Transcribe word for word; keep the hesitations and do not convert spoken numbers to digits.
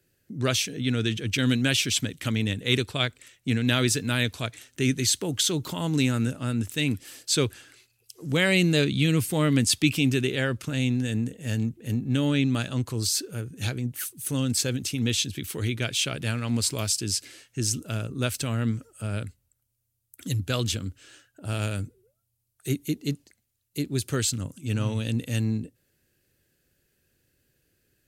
Russia, you know, the German Messerschmitt coming in, eight o'clock, you know, now he's at nine o'clock. They they spoke so calmly on the on the thing. So wearing the uniform and speaking to the airplane and and and knowing my uncle's uh, having flown seventeen missions before he got shot down and almost lost his his uh, left arm uh, in Belgium, uh, it, it it it was personal, you know, mm-hmm. and and